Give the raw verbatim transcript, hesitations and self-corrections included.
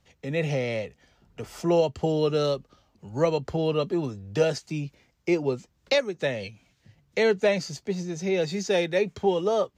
and it had the floor pulled up, rubber pulled up. It was dusty. It was everything. Everything suspicious as hell. She said they pull up